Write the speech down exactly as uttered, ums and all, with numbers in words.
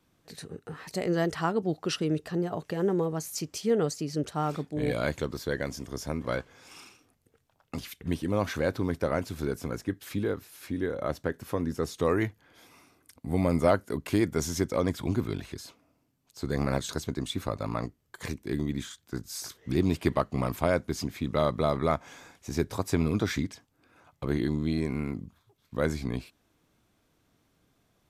hat er in sein Tagebuch geschrieben. Ich kann ja auch gerne mal was zitieren aus diesem Tagebuch. Ja, ich glaube, das wäre ganz interessant, weil ich mich immer noch schwer tue, mich da reinzuversetzen. Weil es gibt viele, viele Aspekte von dieser Story, wo man sagt, okay, das ist jetzt auch nichts Ungewöhnliches. Zu denken, man hat Stress mit dem Stiefvater, man kriegt irgendwie die, das Leben nicht gebacken, man feiert ein bisschen viel, bla bla bla. Es ist ja trotzdem ein Unterschied, aber irgendwie, ein, weiß ich nicht.